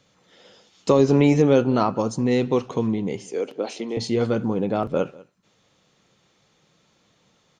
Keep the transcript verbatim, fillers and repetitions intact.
Doeddwn i ddim yn nabod neb o'r cwmni neithiwr, felly wnes i yfed mwy nag arfer.